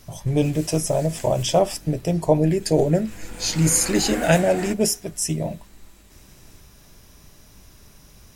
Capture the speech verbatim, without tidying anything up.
Doch mündete seine Freundschaft mit dem Kommilitonen schließlich in einer Liebesbeziehung.